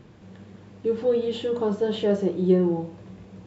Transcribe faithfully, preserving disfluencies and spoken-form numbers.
Yu Foo Yee Shoon Constance Sheares and Ian Woo